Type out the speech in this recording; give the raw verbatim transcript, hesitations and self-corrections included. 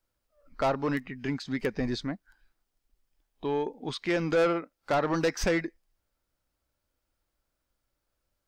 carbonated drinks भी कहते हैं जिसमें, तो उसके अंदर कार्बन डाइऑक्साइड